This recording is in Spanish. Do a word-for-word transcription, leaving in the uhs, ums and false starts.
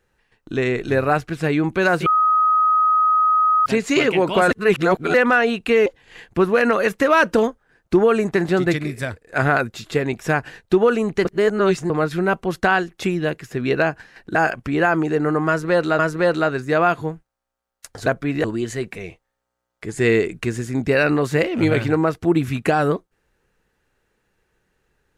le, le raspes ahí un pedazo. Sí, sí, sí cual problema ahí que, pues bueno, este vato tuvo la intención Chichen de que, ajá, Chichen Itza, tuvo la intención de no, tomarse una postal chida, que se viera la pirámide, no nomás verla, más verla desde abajo, o sea, pidió subirse y que, que se, que se sintiera, no sé, me ajá. imagino más purificado.